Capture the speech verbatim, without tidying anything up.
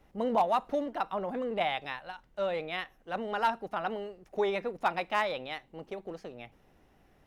มึงบอกว่าพุ่มกับเอาหนูให้มึงแดกอ่ะแล้วเอออย่างเงี้ยแล้วมึงมาเล่าให้กูฟังแล้วมึงคุยกันให้กูฟังใกล้ๆอย่างเงี้ยมึงคิดว่ากูรู้สึกยังไง